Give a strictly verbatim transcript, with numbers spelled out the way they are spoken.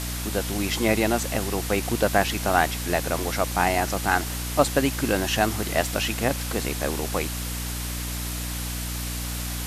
kutató is nyerjen az Európai Kutatási Tanács legrangosabb pályázatán, az pedig különösen, hogy ezt a sikert közép-európai